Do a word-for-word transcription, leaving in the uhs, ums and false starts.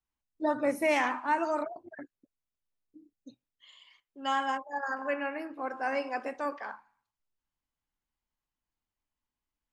lo que sea, algo rojo. Nada, nada, bueno, no importa, venga, te toca.